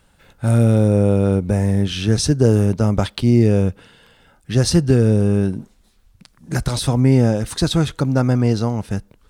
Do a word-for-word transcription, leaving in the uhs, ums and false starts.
Euh, ben, j'essaie de, d'embarquer... Euh, j'essaie de la transformer... Il euh, faut que ça soit comme dans ma maison, en fait.